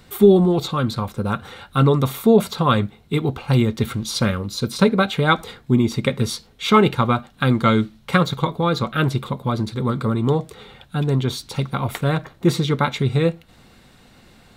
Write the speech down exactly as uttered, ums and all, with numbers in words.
four more times after that, and on the fourth time it will play a different sound. So to take the battery out, we need to get this shiny cover and go counterclockwise or anti-clockwise until it won't go anymore, and then just take that off there. This is your battery here.